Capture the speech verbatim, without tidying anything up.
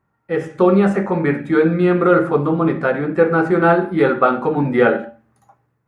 Estonia se convirtió en miembro del Fondo Monetario Internacional y el Banco Mundial.